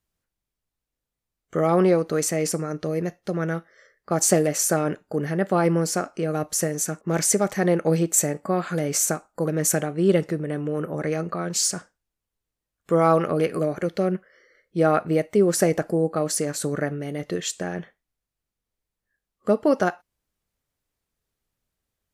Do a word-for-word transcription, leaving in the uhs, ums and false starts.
Brown joutui seisomaan toimettomana, katsellessaan, kun hänen vaimonsa ja lapsensa marssivat hänen ohitseen kahleissa kolmesataaviisikymmentä muun orjan kanssa. Brown oli lohduton ja vietti useita kuukausia surren menetystään. Lopulta